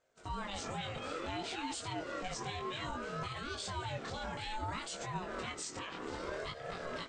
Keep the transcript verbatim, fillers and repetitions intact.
With the hashtag is debut and also include a retro pit stop.